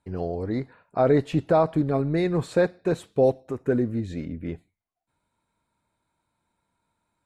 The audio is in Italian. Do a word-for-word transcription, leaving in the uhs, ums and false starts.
minori, ha recitato in almeno sette spot televisivi.